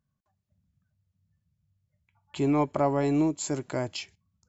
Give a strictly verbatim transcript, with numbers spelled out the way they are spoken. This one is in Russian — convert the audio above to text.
кино про войну циркач